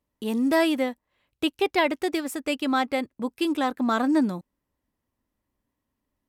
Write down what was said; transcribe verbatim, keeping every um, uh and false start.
എന്തായിത്? Ticket അടുത്ത ദിവസത്തേക്ക് മാറ്റാൻ ബുക്കിംഗ് ക്ലാർക്ക് മറന്നെന്നോ?